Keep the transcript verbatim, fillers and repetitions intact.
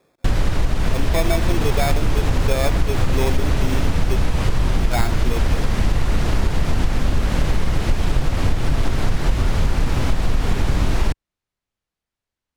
Information regarding this job is loading in this translator.